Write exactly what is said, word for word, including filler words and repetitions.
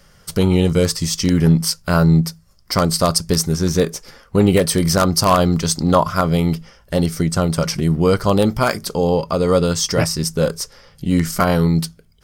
being a university student and trying to start a business? Is it when you get to exam time just not having any free time to actually work on impact, or are there other stresses that you found